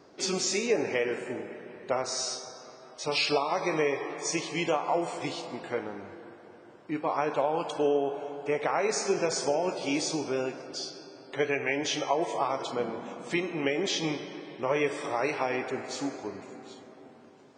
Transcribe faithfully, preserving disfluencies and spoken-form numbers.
zum Sehen helfen, dass Zerschlagene sich wieder aufrichten können. Überall dort, wo der Geist und das Wort Jesu wirkt, können Menschen aufatmen, finden Menschen neue Freiheit und Zukunft.